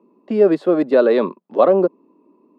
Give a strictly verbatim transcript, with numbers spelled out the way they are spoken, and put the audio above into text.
జాతీయ విశ్వవిద్యాలయం వరంగల్